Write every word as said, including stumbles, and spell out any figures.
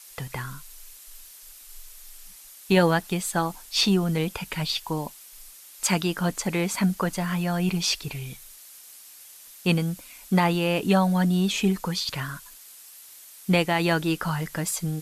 도다. 여호와께서 시온을 택하시고 자기 거처를 삼고자 하여 이르시기를 이는 나의 영원히 쉴 곳이라. 내가 여기 거할 것은